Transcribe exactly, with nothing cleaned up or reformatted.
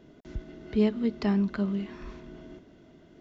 первый танковый